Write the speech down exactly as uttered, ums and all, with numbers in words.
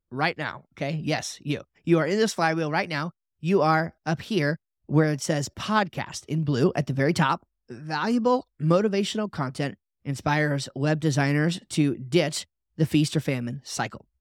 right now, okay? Yes, you. You are in this flywheel right now. You are up here where it says podcast in blue at the very top. Valuable motivational content inspires web designers to ditch the feast or famine cycle.